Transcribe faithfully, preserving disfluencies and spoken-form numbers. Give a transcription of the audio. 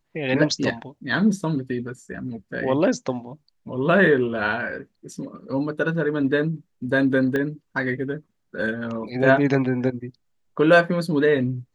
يعني غنيم لا يا اسطنبول. يا عم الصمت ايه بس يا عم بتاع ايه. والله اسطنبول. والله ال... اسمه هم التلاتة تقريبا دان دان دان دان حاجة كده. آه ايه ده، وبتاع. دي دندن دن دي. كل واحد فيهم اسمه دان.